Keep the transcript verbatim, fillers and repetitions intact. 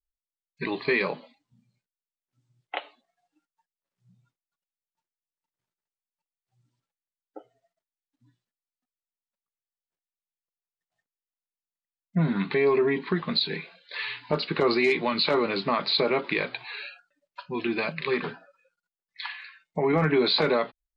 it'll fail. Hmm, fail to read frequency. That's because the eight one seven is not set up yet. We'll do that later. What we want to do is set up